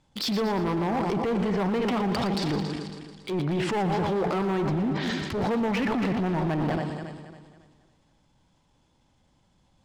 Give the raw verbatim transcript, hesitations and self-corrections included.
kilos en un an et pèse désormais quarante-trois kilos. Et il lui faut environ un an et demi pour remanger complètement normalement.